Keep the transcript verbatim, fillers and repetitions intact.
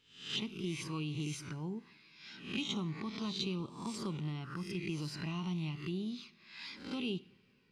všetkých svojich listov, pričom potlačil osobné pocity zo správania tých, ktorí